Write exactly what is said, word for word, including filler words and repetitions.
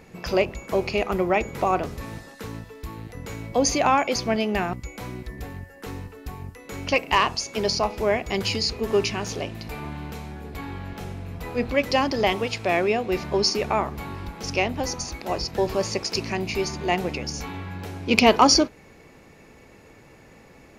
Click OK on the right bottom. O C R is running now. Click Apps in the software and choose Google Translate. We break down the language barrier with O C R. ScanPass supports over sixty countries' languages. You can also